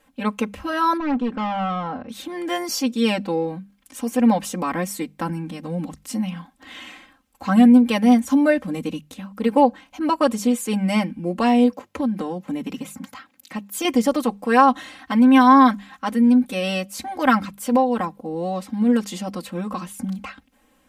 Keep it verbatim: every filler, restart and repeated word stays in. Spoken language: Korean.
이렇게 표현하기가 힘든 시기에도 서스럼 없이 말할 수 있다는 게 너무 멋지네요. 광현님께는 선물 보내드릴게요. 그리고 햄버거 드실 수 있는 모바일 쿠폰도 보내드리겠습니다. 같이 드셔도 좋고요. 아니면 아드님께 친구랑 같이 먹으라고 선물로 주셔도 좋을 것 같습니다.